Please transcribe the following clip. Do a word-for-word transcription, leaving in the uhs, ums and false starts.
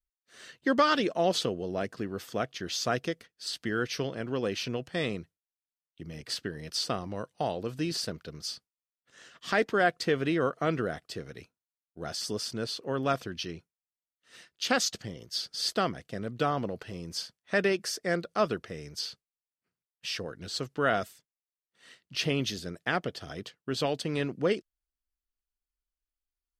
Your body also will likely reflect your psychic, spiritual, and relational pain. You may experience some or all of these symptoms: hyperactivity or underactivity, restlessness or lethargy, chest pains, stomach and abdominal pains, headaches and other pains, shortness of breath, changes in appetite resulting in weight